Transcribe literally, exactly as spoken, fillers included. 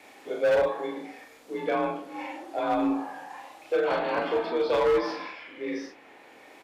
develop. We we don't. Um, they're not natural to us always. These